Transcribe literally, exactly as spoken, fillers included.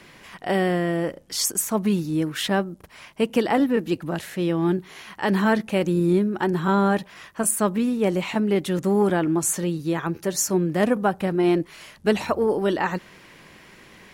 صبية وشاب، هيك القلب بيكبر فيهم. أنهار كريم، أنهار هالصبية اللي حملت جذورها المصرية عم ترسم دربها كمان بالحقوق والأعلام.